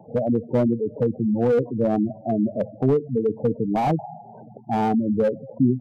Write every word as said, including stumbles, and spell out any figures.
to understand that they're taking more than um, a sport, but they're taking life, um, and that she